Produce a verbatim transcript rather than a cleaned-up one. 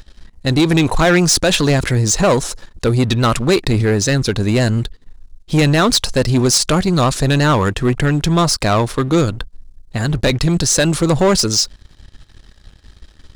and even inquiring specially after his health, though he did not wait to hear his answer to the end, he announced that he was starting off in an hour to return to Moscow for good, and begged him to send for the horses.